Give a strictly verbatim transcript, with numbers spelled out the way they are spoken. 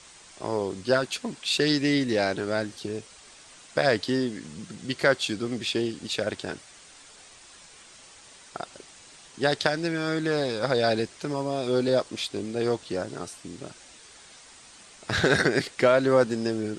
O ya çok şey değil yani belki. Belki birkaç yudum bir şey içerken. Ya kendimi öyle hayal ettim ama öyle yapmışlığım da yok yani aslında. Galiba dinlemiyorum.